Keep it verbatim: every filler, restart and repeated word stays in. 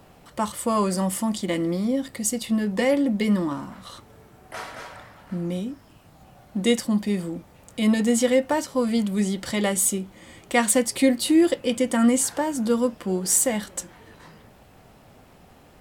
parfois aux enfants qui l'admirent, que c'est une belle baignoire. Mais détrompez-vous et ne désirez pas trop vite vous y prélasser, car cette culture était un espace de repos, certes,